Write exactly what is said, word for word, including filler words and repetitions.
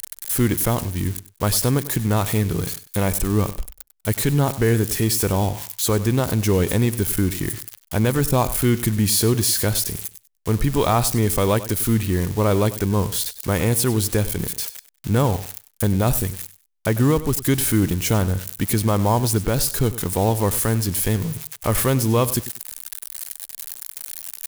food at Fountain View, my stomach could not handle it, and I threw up. I could not bear the taste at all, so I did not enjoy any of the food here. I never thought food could be so disgusting. When people asked me if I liked the food here and what I liked the most, my answer was definite. No, and nothing. I grew up with good food in China because my mom is the best cook of all of our friends and family. Our friends love to